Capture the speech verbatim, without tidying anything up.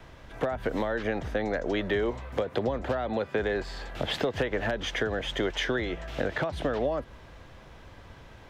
Profit margin thing that we do, but the one problem with it is I'm still taking hedge trimmers to a tree, and the customer wants